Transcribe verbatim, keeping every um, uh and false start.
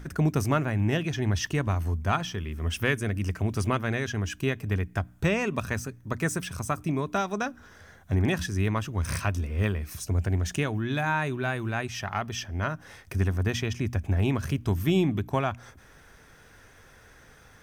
את כמות הזמן והאנרגיה שאני משקיע בעבודה שלי, ומשווה את זה נגיד לכמות הזמן והאנרגיה שאני משקיע כדי לטפל בכסף, בכסף שחסכתי מאותה עבודה, אני מניח שזה יהיה משהו כמו אחד לאלף. זאת אומרת, אני משקיע אולי, אולי, אולי שעה בשנה, כדי לוודא שיש לי את התנאים הכי טובים בכל ה...